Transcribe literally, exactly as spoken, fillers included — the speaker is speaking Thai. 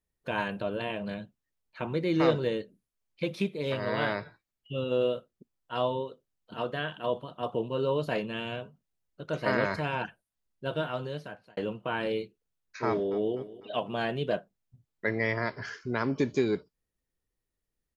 การตอนแรกนะทำไม่ได้ครับเรื่องเลยแค่คิดเออ่งอะว่าาเออเอาเอาน้ำเอาเอาผงพะโล้ใส่น้ำแล้วก็ใส่อ่ารสชาติแล้วก็เอาเนื้อสัตว์ใส่ลงไปคโอ้รับโหออกมานี่แบบ เป็นไงฮะน้ำจืด